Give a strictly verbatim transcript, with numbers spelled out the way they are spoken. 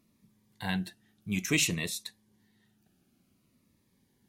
and nutritionist,